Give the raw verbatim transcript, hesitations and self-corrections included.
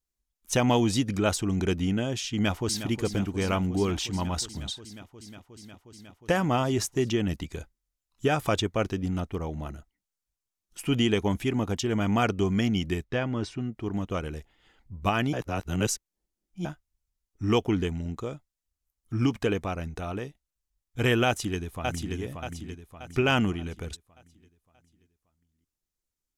Ți-am auzit glasul în grădină și mi-a fost frică pentru că eram gol și m-am ascuns. Teama este genetică. Ea face parte din natura umană. Studiile confirmă că cele mai mari domenii de teamă sunt următoarele: banii, locul de muncă, luptele parentale, relațiile de familie, planurile personale.